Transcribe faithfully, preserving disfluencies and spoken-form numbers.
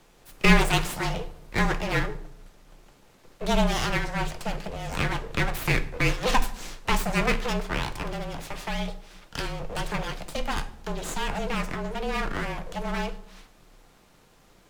I was actually, I would, you know, getting it and I was worth it to companies, I would, I would set my prices. I'm not paying for it, I'm getting it for free, and they told me I could keep it and just share it with you guys on the video or give it away.